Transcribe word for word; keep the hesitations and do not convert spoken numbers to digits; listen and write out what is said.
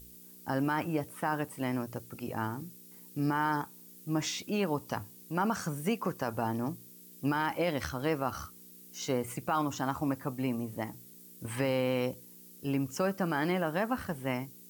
על מה יצר אצלנו את הפגיעה, מה משאיר אותה, מה מחזיק אותה בנו, מה הערך, הרווח שסיפרנו שאנחנו מקבלים מזה, ולמצוא את המענה לרווח הזה